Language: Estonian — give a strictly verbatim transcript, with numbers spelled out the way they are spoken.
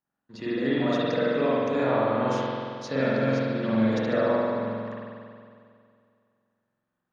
ilmaasjata reklaam teha, noh, see on tõesti minu meelest hea pakkumine.